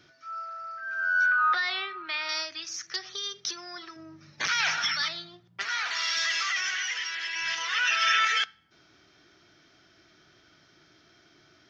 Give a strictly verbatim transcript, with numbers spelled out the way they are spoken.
पर मैं रिस्क ही क्यों लूं? वही